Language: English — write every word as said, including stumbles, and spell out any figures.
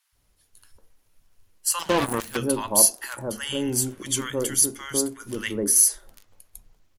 Some of the hilltops have plains which are interspersed with lakes.